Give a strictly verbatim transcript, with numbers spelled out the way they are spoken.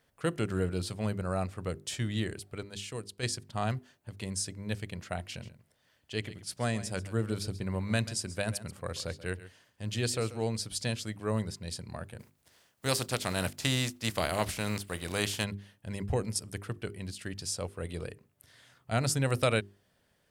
Crypto derivatives have only been around for about two years, but in this short space of time have gained significant traction. Jacob explains how derivatives have been a momentous advancement for our sector, and G S R's role in substantially growing this nascent market. We also touch on N F Ts, DeFi options, regulation, and the importance of the crypto industry to self-regulate. I honestly never thought I'd